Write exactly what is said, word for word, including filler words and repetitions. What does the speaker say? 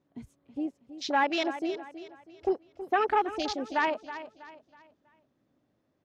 He's, should I be in a seat? Can, can someone call the station? Should I?